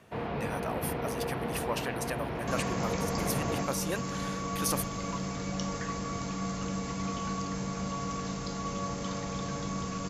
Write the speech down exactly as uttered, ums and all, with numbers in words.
Der hört auf. Also ich kann mir nicht vorstellen, dass der noch ein Länderspiel macht. Das, das wird nicht passieren. Christoph.